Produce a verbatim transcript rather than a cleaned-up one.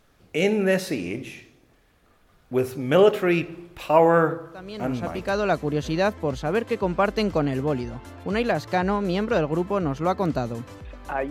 In this age, with military power También nos ha picado la curiosidad por saber qué comparten con el bólido. Unai Lascano, miembro del grupo, nos lo ha contado. Hay